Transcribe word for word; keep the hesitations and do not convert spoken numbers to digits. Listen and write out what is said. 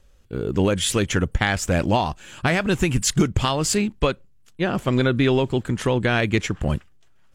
uh, the legislature to pass that law. I happen to think it's good policy, but yeah, if I'm going to be a local control guy, I get your point.